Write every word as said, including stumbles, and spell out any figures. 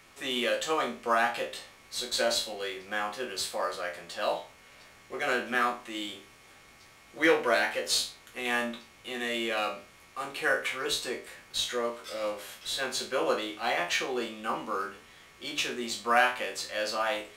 The uh, towing bracket successfully mounted as far as I can tell. We're going to mount the wheel brackets, and in a uh, uncharacteristic stroke of sensibility, I actually numbered each of these brackets as I